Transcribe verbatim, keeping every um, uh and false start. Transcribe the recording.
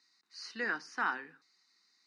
slösar